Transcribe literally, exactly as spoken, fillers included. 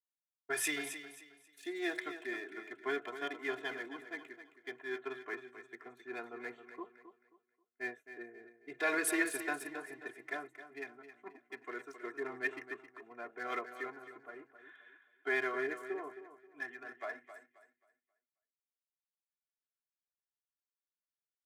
Pues sí, sí es lo que lo que puede pasar y, o sea, me gusta que gente de otros países esté considerando México, este, y tal vez ellos están siendo gentrificados también, ¿no? Y por eso escogieron México como una peor opción en su país, pero eso le ayuda al país.